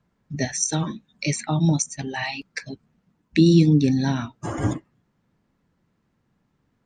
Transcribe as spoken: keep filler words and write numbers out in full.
The song is almost like being in love.